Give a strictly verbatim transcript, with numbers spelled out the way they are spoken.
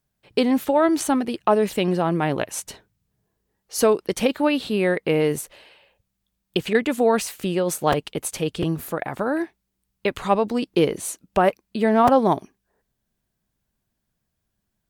it informs some of the other things on my list. So the takeaway here is, if your divorce feels like it's taking forever, it probably is, but you're not alone.